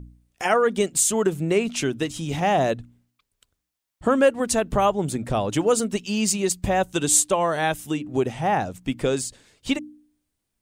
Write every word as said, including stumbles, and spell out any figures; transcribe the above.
arrogant sort of nature that he had, Herm Edwards had problems in college. It wasn't the easiest path that a star athlete would have because he didn't